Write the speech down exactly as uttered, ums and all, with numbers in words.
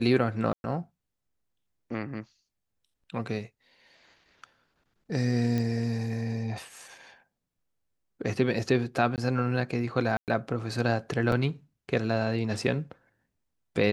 Libros no, ¿no? Ujú. Ok. Eh, estoy, estoy- estaba pensando en una que dijo la, la profesora Trelawney, que era la de adivinación,